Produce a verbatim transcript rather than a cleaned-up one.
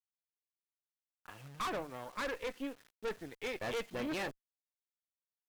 I don't know. I don't, if you listen, it, if you again,